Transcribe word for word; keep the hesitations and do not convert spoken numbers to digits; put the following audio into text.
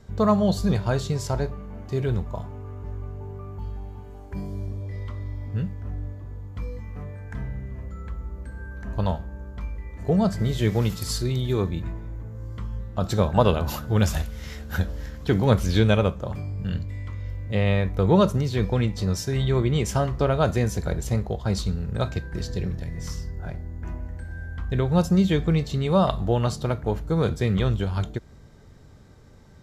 トラもうすでに配信されてるのか。んかな。ごがつにじゅうごにち水曜日。あ、違うわ。まだだ。ごめんなさい。今日ごがつじゅうしちだったわ。うん。えー、っと、ごがつにじゅうごにちの水曜日にサントラが全世界で先行配信が決定してるみたいです。はい。で、ろくがつにじゅうくにちにはボーナストラックを含む全よんじゅうはちきょく